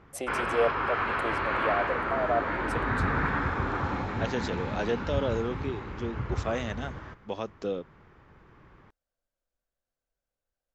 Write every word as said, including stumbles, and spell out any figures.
ऐसी चीज़ें अपनी क्विज में भी याद रखना और आप मुझसे पूछिए। अच्छा चलो, अजंता और अलोरा की जो गुफाएं हैं ना, बहुत